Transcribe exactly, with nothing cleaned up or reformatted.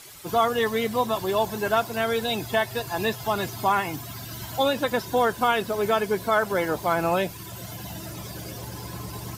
It was already a rebuild, but we opened it up and everything, checked it, and this one is fine. Only took us four times, but we got a good carburetor finally.